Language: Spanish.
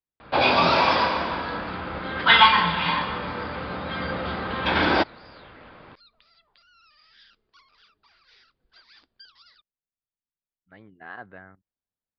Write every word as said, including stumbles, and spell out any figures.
올라갑니다. No hay nada.